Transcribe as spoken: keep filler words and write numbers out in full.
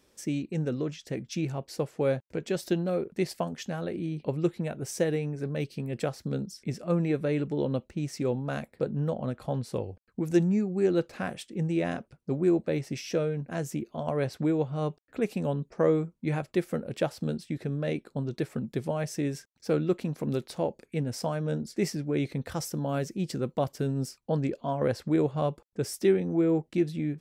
see in the Logitech G Hub software. But just to note, this functionality of looking at the settings and making adjustments is only available on a P C or Mac, but not on a console. With the new wheel attached in the app, the wheelbase is shown as the R S Wheel Hub. Clicking on Pro, you have different adjustments you can make on the different devices. So looking from the top in assignments, this is where you can customize each of the buttons on the R S Wheel Hub. The steering wheel gives you